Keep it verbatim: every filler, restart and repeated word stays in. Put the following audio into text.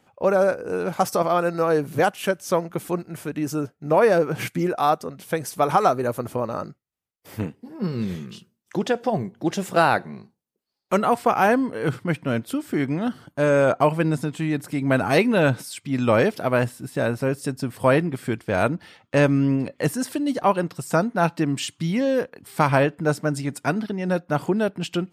Oder äh, hast du auf einmal eine neue Wertschätzung gefunden für diese neue Spielart und fängst Valhalla wieder von vorne an? Hm. Hm. Guter Punkt, gute Fragen. Und auch vor allem, ich möchte noch hinzufügen, äh, auch wenn das natürlich jetzt gegen mein eigenes Spiel läuft, aber es ist ja, es soll jetzt zu Freuden geführt werden. Ähm, es ist, finde ich, auch interessant nach dem Spielverhalten, dass man sich jetzt antrainiert hat, nach hunderten Stunden